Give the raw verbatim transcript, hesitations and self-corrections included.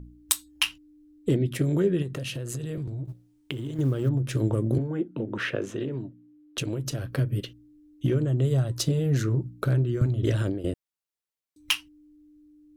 Emicungwa ebiri etashaziremu eri enyima y'omucungwa gumwe ogushaziremu kimwe kyakabiri yoona neya kyenju kandi yoona eri aha meeza.